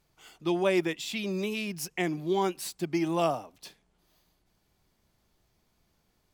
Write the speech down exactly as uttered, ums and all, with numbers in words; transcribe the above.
the way that she needs and wants to be loved.